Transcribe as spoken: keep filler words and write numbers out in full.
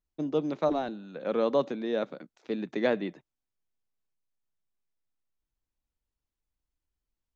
من ضمن فعلا ال- الرياضات اللي هي في في الاتجاه دي ده.